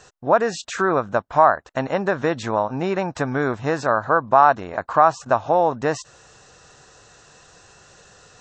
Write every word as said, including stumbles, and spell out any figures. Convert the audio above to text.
What is true of the part, an individual needing to move his or her body across the whole distance